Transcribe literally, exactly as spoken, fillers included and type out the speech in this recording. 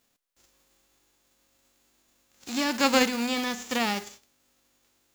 я говорю мне насрать